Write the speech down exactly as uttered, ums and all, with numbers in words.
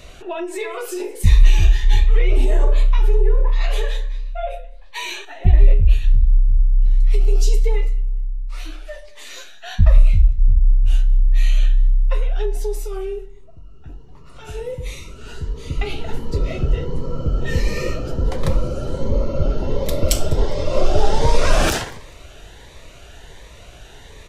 one oh six Rainier Avenue. I, I, I think she's dead. I, I, I'm so sorry. I, I have to end it.